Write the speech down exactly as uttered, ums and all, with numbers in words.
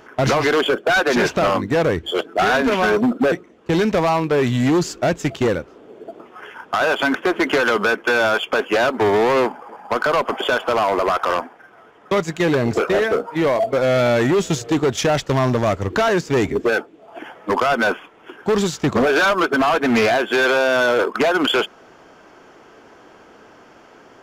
Gal geriau šeštadienis. Šeštadienį, gerai. Šeštadienį. Kelintą valandą jūs atsikėlėt? A, aš anksti atsikėliau, bet aš pas ją buvau vakaro, apie šeštą valandą vakaro. Tu atsikėlė anksti, jo, jūs susitikot šeštą valandą vakaro. Ką jūs veikėt? Nu ką mes? Kur susitikot? Važiavom, nusimaudėm į ežerą, gerim šeštą.